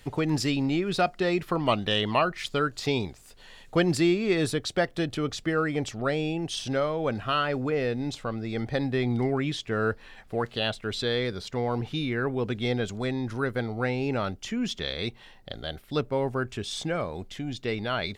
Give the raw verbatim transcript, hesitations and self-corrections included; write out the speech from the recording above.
Quincy News Update for Monday, March thirteenth. Quincy is expected to experience rain, snow, and high winds from the impending nor'easter. Forecasters say the storm here will begin as wind-driven rain on Tuesday and then flip over to snow Tuesday night.